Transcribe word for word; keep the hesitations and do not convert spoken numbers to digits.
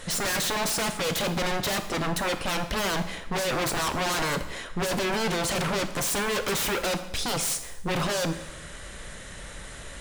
This national suffrage had been injected into a campaign where it was not wanted, where the leaders had hoped the single issue of peace would hold